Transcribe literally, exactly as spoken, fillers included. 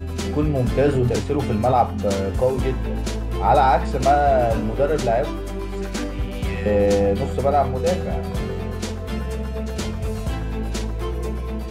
يكون ممتاز وتأثيره في الملعب قوي جدا، على عكس ما المدرب لعبه نص ملعب مدافع.